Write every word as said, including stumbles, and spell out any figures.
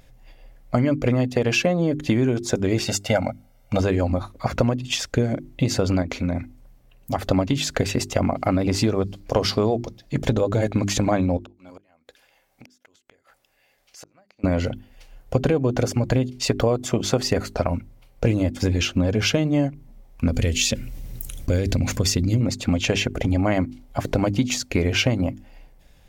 В момент принятия решения активируются две системы. Назовем их автоматическая и сознательная. Автоматическая система анализирует прошлый опыт и предлагает максимально удобный вариант. Быстрый успех. Сознательная же потребует рассмотреть ситуацию со всех сторон, принять взвешенное решение, напрячься. Поэтому в повседневности мы чаще принимаем автоматические решения,